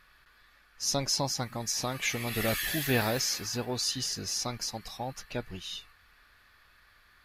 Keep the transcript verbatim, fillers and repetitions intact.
cinq cent cinquante-cinq chemin de la Prouveiresse, zéro six, cinq cent trente Cabris